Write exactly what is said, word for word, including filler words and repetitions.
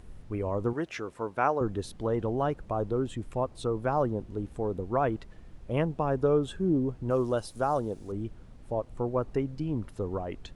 We are the richer for valor displayed alike by those who fought so valiantly for the right, and by those who, no less valiantly, fought for what they deemed the right.